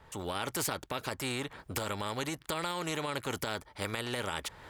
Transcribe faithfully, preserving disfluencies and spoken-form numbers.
सुवार्त सादपाखातीर धर्मामदीं तणाव निर्माण करतात हे मेल्ले राज.